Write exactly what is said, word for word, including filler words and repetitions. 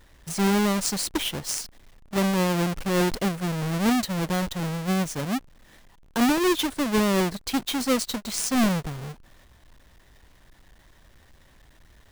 Zero are suspicious when they are employed every moment and without any reason. A knowledge of the world teaches us to discern them.